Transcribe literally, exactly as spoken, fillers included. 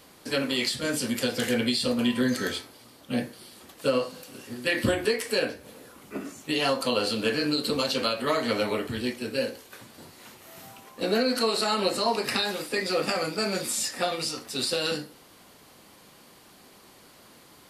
It's going to be expensive because there are going to be so many drinkers. Right? So they predicted the alcoholism. They didn't know too much about drugs, or they would have predicted that. And then it goes on with all the kind of things that happen. Then it comes to say,